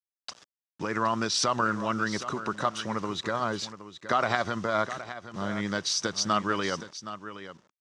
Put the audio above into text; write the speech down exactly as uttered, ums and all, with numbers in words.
later on this summer and wondering if Cooper Kupp's one of those guys. Got to have him back. I mean, that's that's not really a